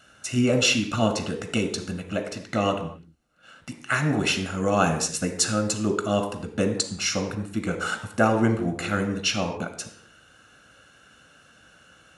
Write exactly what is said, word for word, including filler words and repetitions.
He and she parted at the gate of the neglected garden. The anguish in her eyes as they turned to look after the bent and shrunken figure of Dalrymple carrying the child back to